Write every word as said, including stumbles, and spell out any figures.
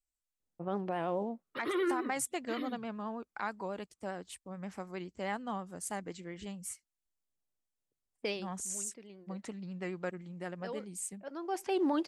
Vandal. A que tá mais pegando na minha mão agora, que tá, tipo, a minha favorita é a nova, sabe? A Divergência. Sei, Nossa, muito linda. muito linda e o barulhinho dela é uma Eu, delícia. eu não gostei muito